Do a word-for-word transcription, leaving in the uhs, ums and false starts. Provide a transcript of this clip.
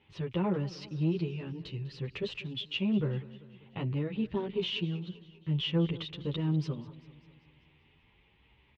Sir Darras yede unto Sir Tristram's chamber, and there he found his shield, and showed it to the damsel.